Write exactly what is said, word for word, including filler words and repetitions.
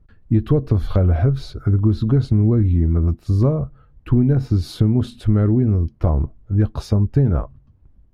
Yettwaṭṭef ɣer lḥebs deg useggas n wagim d tẓa twinas d semmus tmerwin d tam deg Qsenṭina.